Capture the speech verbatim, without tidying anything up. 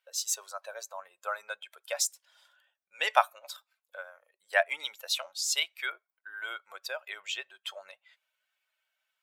si ça vous intéresse dans les, dans les notes du podcast. Mais par contre, il euh, y a une limitation, c'est que le moteur est obligé de tourner